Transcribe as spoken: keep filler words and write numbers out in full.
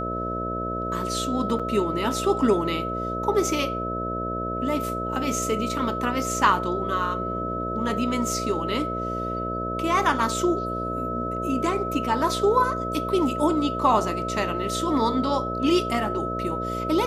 al suo doppione, al suo clone, come se lei avesse, diciamo, attraversato una, una dimensione che era la sua, identica alla sua, e quindi ogni cosa che c'era nel suo mondo lì era doppio, e lei